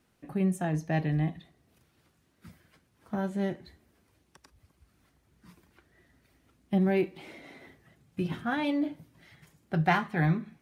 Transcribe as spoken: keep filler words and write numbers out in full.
queen size bed in it. Closet. And right behind the bathroom